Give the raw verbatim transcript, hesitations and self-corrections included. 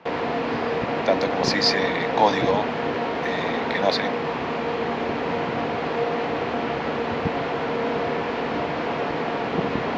tanto como se dice código, eh, que no sé.